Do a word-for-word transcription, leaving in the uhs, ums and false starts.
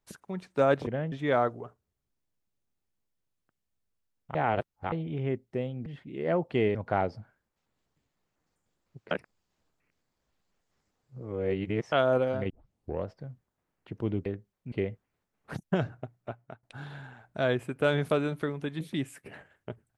quantidade grande de água. Cara, e retém. É o que no caso? É isso. Cara. Gosta. Tipo do quê? O quê? Aí você tá me fazendo pergunta difícil, cara.